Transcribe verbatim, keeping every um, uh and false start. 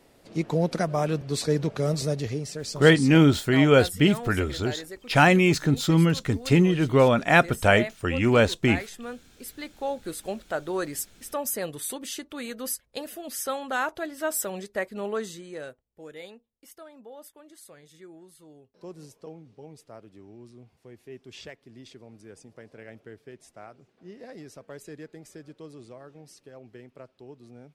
E com o trabalho dos reeducandos, né, de reinserção social. Great news for U S beef producers. Chinese consumers continue to grow an appetite for U S beef. Explicou que os computadores estão sendo substituídos em função da atualização de tecnologia. Porém, estão em boas condições de uso. Todos estão em bom estado de uso. Foi feito o checklist, vamos dizer assim, para entregar em perfeito estado. E é isso, a parceria tem que ser de todos os órgãos, que é um bem para todos, né?